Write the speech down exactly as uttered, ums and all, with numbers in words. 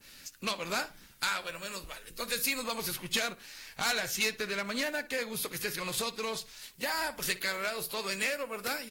No, ¿verdad? Ah, bueno, menos vale. Entonces sí nos vamos a escuchar a las siete de la mañana. Qué gusto que estés con nosotros. Ya, pues encargados todo enero, ¿verdad?